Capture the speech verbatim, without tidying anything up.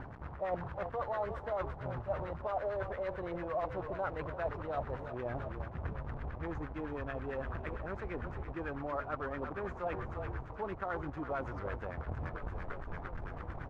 and a foot-long stump that we had bought earlier for Anthony, who also could not make it back to the office. Yeah. Here's to give you an idea. I, I wish I could give it more upper angle, but there's like, like twenty cars and two buses right there.